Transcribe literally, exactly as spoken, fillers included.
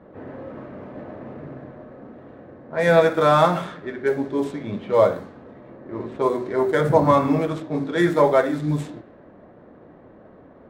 Aí na letra A, ele perguntou o seguinte, olha, eu, sou, eu quero formar números com três algarismos